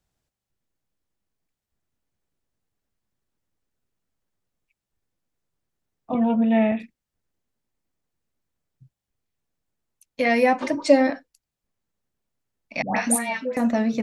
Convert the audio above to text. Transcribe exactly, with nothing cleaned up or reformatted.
Olabilir. Ya yaptıkça ya sen yapacaksın tabii ki